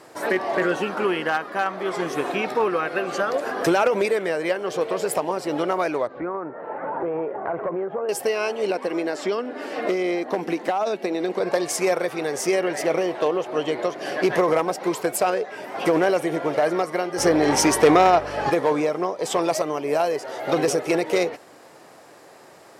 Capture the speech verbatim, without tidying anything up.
¿Pero eso incluirá cambios en su equipo? ¿Lo ha revisado? Claro, míreme, Adrián, nosotros estamos haciendo una evaluación. Eh, al comienzo de este año y la terminación, eh, complicado teniendo en cuenta el cierre financiero, el cierre de todos los proyectos y programas que usted sabe que una de las dificultades más grandes en el sistema de gobierno son las anualidades, donde se tiene que